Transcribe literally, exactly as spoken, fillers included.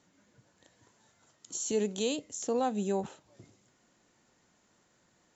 сергей соловьев